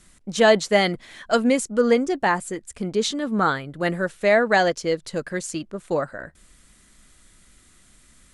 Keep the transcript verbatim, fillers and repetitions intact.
Judge, then, of Miss Belinda Bassett's condition of mind when her fair relative took her seat before her.